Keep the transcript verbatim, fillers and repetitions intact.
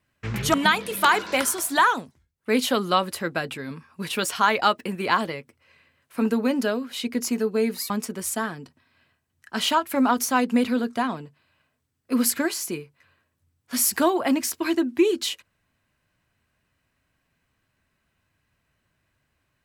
ninety-five pesos lang. Rachel loved her bedroom, which was high up in the attic. From the window, she could see the waves onto the sand. A shout from outside made her look down. It was Kirsty. Let's go and explore the beach.